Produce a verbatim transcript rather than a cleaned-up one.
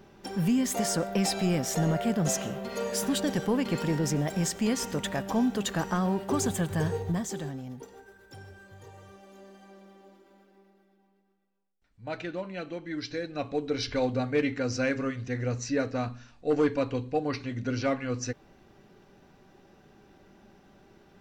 Вие сте со Ес Би Ес на Македонски. Слушнете повеќе прилози на ес би ес точка ком точка ау косацрта Macedonian. Македонија доби уште една поддршка од Америка за евроинтеграцијата, овој пат од помошник државниот секретар